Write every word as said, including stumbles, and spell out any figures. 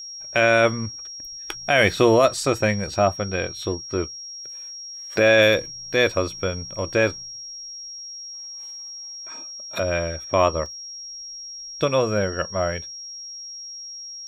Um. Anyway, so that's the thing that's happened. There. So the dead dead husband or dead uh father. Don't know they got married.